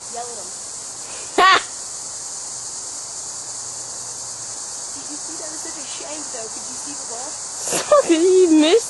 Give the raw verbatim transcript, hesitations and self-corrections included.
Yell at him. Ha! Did you see that? Was such a shame, though. Could you see the ball? Fucking you missed.